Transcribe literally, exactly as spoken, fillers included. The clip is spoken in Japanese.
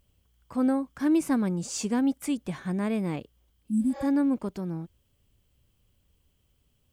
この神様にしがみついて離れない、許頼むことの